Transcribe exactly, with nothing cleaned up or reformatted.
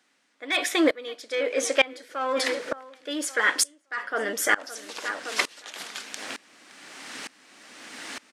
The next thing that we need to do is again to fold these flaps back on themselves.